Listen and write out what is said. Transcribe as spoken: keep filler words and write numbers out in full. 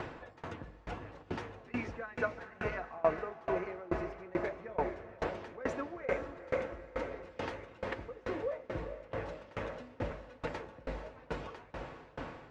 These guys up in here are local heroes. It's been a great yo. Where's the wind? Where's the wind?